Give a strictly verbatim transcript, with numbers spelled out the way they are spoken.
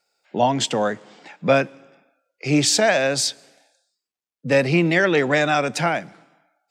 Long story. But he says that he nearly ran out of time.